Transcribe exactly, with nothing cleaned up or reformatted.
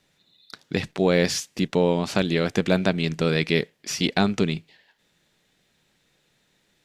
Después, tipo, salió este planteamiento de que si Anthony